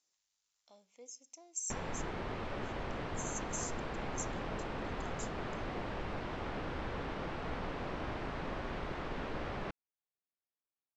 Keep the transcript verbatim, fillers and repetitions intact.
A visitor says more than six students entered the